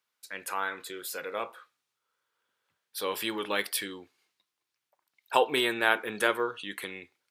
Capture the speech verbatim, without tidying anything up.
and time to set it up. So if you would like to help me in that endeavor, you can